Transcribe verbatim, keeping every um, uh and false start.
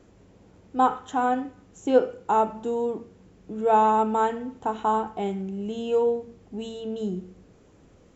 Mark Chan Syed Abdulrahman Taha and Liew Wee Mee